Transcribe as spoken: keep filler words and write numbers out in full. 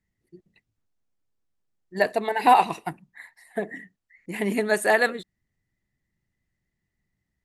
لا، طب ما انا هقع. يعني المسألة مش